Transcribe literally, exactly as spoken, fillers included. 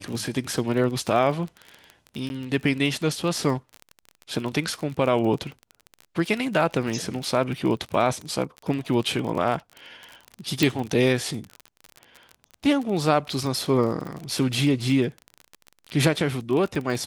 que você tem que ser o melhor Gustavo, independente da situação. Você não tem que se comparar ao outro. Porque nem dá também, você não sabe o que o outro passa, não sabe como que o outro chegou lá, o que que acontece. Tem alguns hábitos na sua, no seu dia a dia que já te ajudou a ter mais